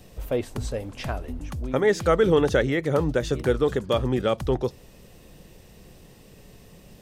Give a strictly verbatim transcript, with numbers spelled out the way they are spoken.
हमें इस काबिल होना चाहिए कि हम दहशतगर्दों के बाहमी राब्तों को